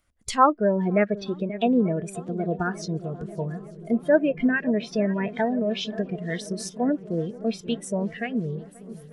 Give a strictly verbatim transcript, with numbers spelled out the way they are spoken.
The tall girl had never taken any notice of the little Boston girl before, and Sylvia could not understand why Eleanor should look at her so scornfully or speak so unkindly.